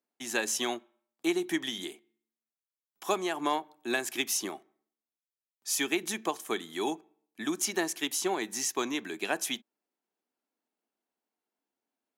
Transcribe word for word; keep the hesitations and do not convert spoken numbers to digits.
et les publier. Premièrement, l'inscription. Sur EduPortfolio, l'outil d'inscription est disponible gratuitement.